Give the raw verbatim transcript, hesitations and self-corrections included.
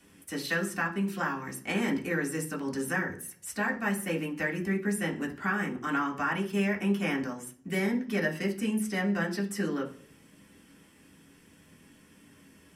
To show-stopping flowers and irresistible desserts, start by saving thirty-three percent with Prime on all body care and candles. Then get a fifteen stem bunch of tulip